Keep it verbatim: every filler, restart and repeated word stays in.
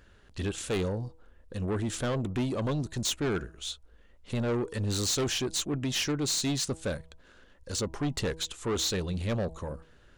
Did it fail, and were he found to be among the conspirators, Hanno and his associates would be sure to seize the fact as a pretext for assailing Hamilcar.